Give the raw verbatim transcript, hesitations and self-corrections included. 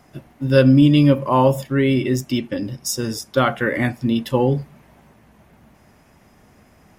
The meaning of all three is deepened, says Doctor Anthony Toll.